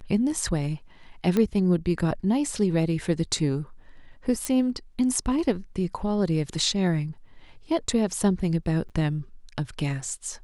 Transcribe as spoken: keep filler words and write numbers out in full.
In this way, everything would be got nicely ready for the two, who seemed, in spite of the equality of the sharing, yet to have something about them of guests.